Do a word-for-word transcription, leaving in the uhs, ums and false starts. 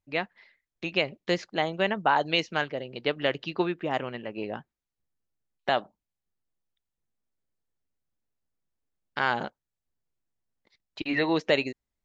गया। ठीक है, तो इस लाइन को है ना बाद में इस्तेमाल करेंगे जब लड़की को भी प्यार होने लगेगा, तब। हाँ, चीजों को उस तरीके से।